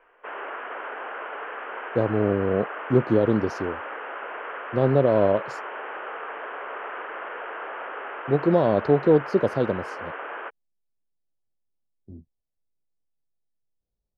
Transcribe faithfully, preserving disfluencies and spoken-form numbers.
いや、もう、よくやるんですよ。なんなら、す僕、まあ、東京っつうか埼玉っすね。うん。